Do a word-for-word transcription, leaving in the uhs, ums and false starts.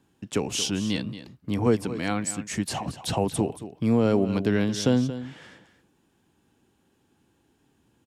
九十年，你会怎么样子去操操作？因为我们的人生